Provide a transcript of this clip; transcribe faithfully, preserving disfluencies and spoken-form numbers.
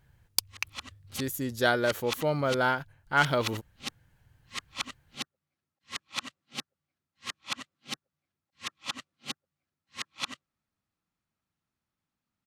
Tsi si dza le fofoa me la ahe ʋuʋu